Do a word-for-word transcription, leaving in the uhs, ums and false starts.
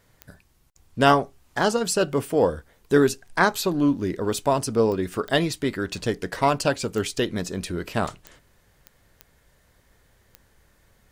Now, as I've said before, there is absolutely a responsibility for any speaker to take the context of their statements into account.